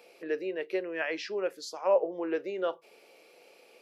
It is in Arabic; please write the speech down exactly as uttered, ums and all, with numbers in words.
الذين كانوا يعيشون في الصحراء هم الذين